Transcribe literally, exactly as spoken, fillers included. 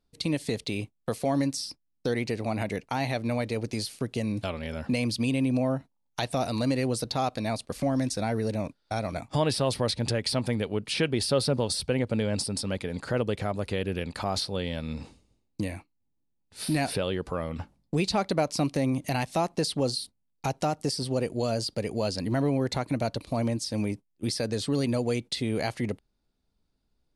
fifteen to fifty, performance thirty to one hundred. I have no idea what these freaking I don't either. names mean anymore. I thought unlimited was the top, and now it's performance, and I really don't, I don't know. Holiday Salesforce can take something that would should be so simple as spinning up a new instance and make it incredibly complicated and costly and yeah, now, failure prone. We talked about something, and I thought this was, I thought this is what it was, but it wasn't. You remember when we were talking about deployments, and we, we said there's really no way to, after you deploy,